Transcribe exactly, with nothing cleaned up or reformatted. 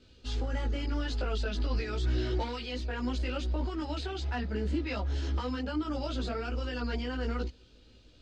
Fuera de nuestros estudios. Hoy esperamos cielos poco nubosos al principio, aumentando nubosos a lo largo de la mañana de norte.